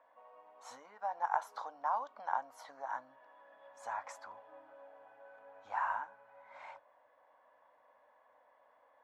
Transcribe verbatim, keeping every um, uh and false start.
Silberne Astronautenanzüge an, sagst du. Ja,